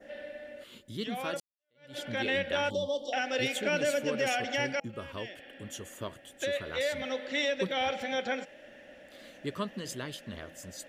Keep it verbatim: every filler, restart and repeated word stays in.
Jedenfalls endigten wir ihn dahin, wir zogen es vor, das Hotel überhaupt und sofort zu verlassen. Und wir konnten es leichten Herzens